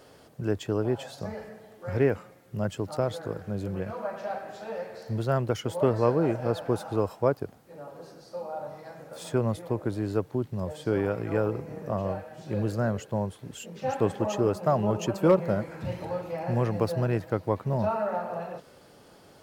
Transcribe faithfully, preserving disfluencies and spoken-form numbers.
для человечества. Грех начал царствовать на земле. Мы знаем до шестой главы, Господь сказал, хватит. Все настолько здесь запутано, все, я, я, а, и мы знаем, что, он, что случилось там. Но четвертое, можем посмотреть, как в окно.